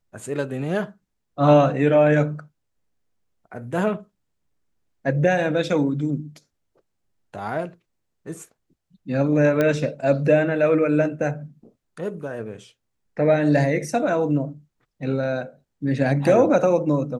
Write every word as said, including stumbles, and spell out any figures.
أسئلة دينية. اه، ايه رأيك؟ قدها. قدها يا باشا وقدود. تعال. اسم. يلا يا باشا، أبدأ أنا الأول ولا أنت؟ ابدأ يا باشا. طبعا اللي هيكسب هياخد نقطة. اللي مش حلو. هتجاوب هتاخد نقطة.